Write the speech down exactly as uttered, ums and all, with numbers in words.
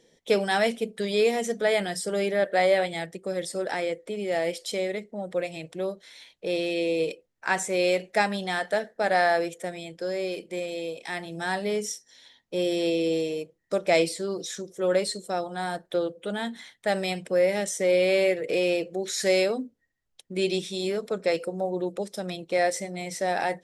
que una vez que tú llegues a esa playa, no es solo ir a la playa, bañarte y coger sol, hay actividades chéveres como por ejemplo eh, hacer caminatas para avistamiento de, de animales, eh, porque hay su, su flora y su fauna autóctona. También puedes hacer eh, buceo dirigido, porque hay como grupos también que hacen esa